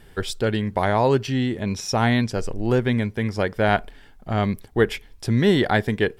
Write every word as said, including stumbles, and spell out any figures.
We're studying biology and science as a living and things like that, um, which to me, I think it